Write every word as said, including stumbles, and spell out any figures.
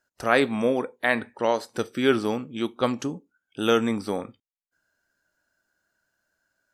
thrive more and cross the fear zone, you come to learning zone.